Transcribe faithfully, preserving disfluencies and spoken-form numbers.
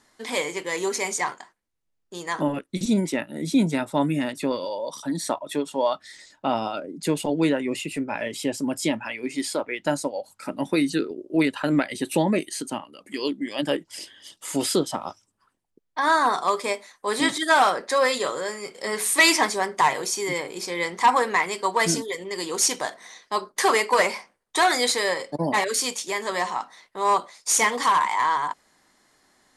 配这个优先项的。你呢？呃，硬件硬件方面就很少，就是说，呃，就是说为了游戏去买一些什么键盘、游戏设备，但是我可能会就为它买一些装备，是这样的，比如里面的服饰啥。啊，OK，我就知道周围有的呃非常喜欢打游戏的一些人，他会买那个外星人的那个游戏本，然后特别贵，专门就是打游戏体验特别好，然后显卡呀。